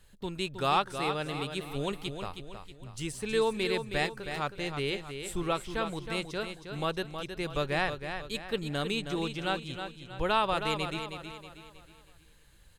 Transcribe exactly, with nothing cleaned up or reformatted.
तुं'दी गाह्क सेवा ने मिगी फोन कीता जिसलै ओह् मेरे बैंक खाते दे सुरक्षा मुद्दें च मदद कीते बगैर इक नमीं योजना गी बढ़ावा देने दी